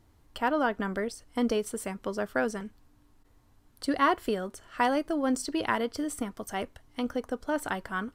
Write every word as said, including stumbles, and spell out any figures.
catalog numbers, and dates the samples are frozen. To add fields, highlight the ones to be added to the sample type and click the plus icon